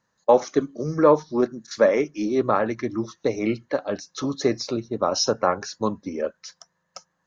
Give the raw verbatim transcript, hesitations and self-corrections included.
Auf dem Umlauf wurden zwei ehemalige Luftbehälter als zusätzliche Wassertanks montiert.